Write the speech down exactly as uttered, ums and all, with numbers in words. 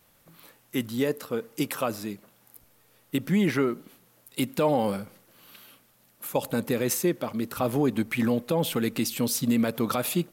et d'y être écrasé. Et puis, je, étant euh, fort intéressé par mes travaux et depuis longtemps sur les questions cinématographiques,